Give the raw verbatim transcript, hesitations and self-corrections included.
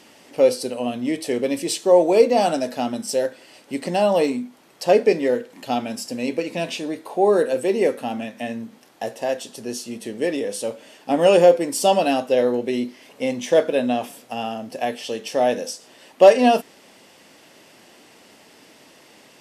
posted on YouTube. And if you scroll way down in the comments there, you can not only type in your comments to me, but you can actually record a video comment and attach it to this YouTube video. So I'm really hoping someone out there will be intrepid enough um, to actually try this. But, you know,